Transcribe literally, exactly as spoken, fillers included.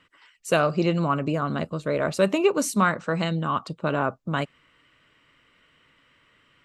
So he didn't want to be on Michael's radar. So I think it was smart for him not to put up Mike.